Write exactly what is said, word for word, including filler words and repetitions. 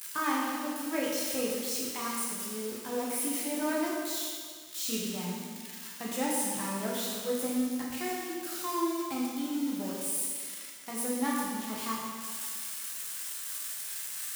I have a great favor to ask of you, Alexei Fyodorovich, she began, addressing Alyosha with an apparently calm and even voice, as though nothing had happened.